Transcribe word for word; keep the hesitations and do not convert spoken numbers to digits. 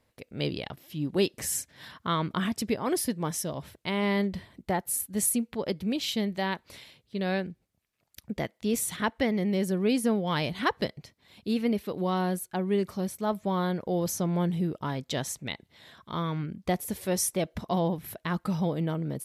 maybe a few weeks. Um, I had to be honest with myself. And that's the simple admission that, you know, that this happened and there's a reason why it happened, even if it was a really close loved one or someone who I just met. Um, that's the first step of Alcohol Anonymous.